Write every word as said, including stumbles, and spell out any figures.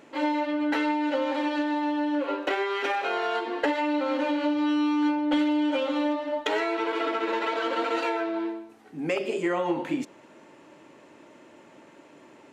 Make it your own piece.